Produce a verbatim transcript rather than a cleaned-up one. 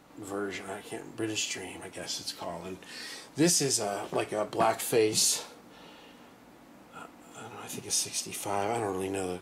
version. I can't British Dream, I guess it's called. And this is a like a blackface. I don't know. I think it's sixty-five. I don't really know the